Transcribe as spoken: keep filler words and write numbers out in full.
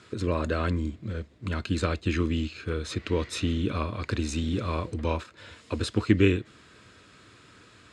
zvládání nějakých zátěžových situací a, a krizí a obav. A bez pochyby